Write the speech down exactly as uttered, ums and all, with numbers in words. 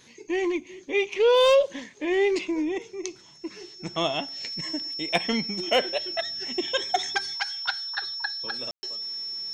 Ikaw! No, ah? I-armbar. Wala.